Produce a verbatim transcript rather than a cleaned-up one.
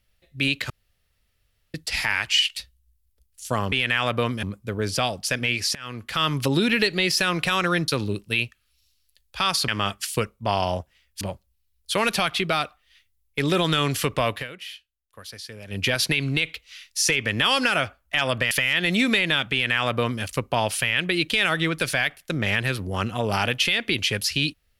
become detached from the album and the results. That may sound convoluted. It may sound counterintuitively possible. Football. So I want to talk to you about a little-known football coach. Of course, I say that in jest, named Nick Saban. Now, I'm not an Alabama fan, and you may not be an Alabama football fan, but you can't argue with the fact that the man has won a lot of championships. He